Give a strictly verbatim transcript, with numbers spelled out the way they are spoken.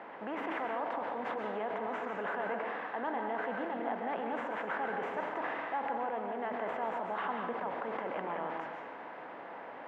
بسفارات وقنصليات مصر بالخارج أمام الناخبين من أبناء مصر في الخارج السبت اعتبارا من التاسعة صباحا بتوقيت الإمارات.